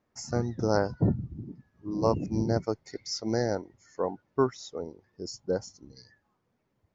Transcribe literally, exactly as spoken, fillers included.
Sandblad: Love never keeps a man from pursuing his destiny.